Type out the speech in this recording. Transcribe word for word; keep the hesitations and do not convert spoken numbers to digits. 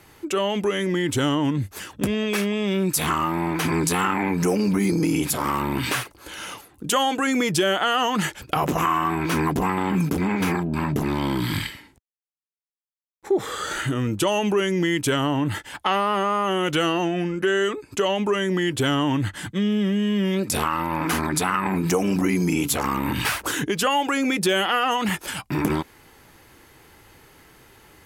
Don't bring me down. Mm, down, down. Don't bring me down. Don't bring me down. Whew. Don't bring me down. Ah, down, down. Don't bring me down. Mm, down, down. Don't bring me down. Don't bring me down.